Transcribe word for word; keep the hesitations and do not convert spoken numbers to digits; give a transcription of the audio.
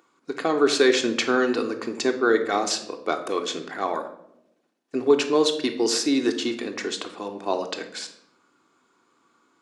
The conversation turned on the contemporary gossip about those in power, in which most people see the chief interest of home politics.